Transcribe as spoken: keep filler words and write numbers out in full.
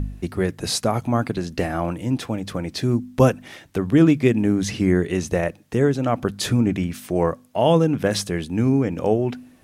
Secret. The stock market is down in twenty twenty-two, but the really good news here is that there is an opportunity for all investors, new and old,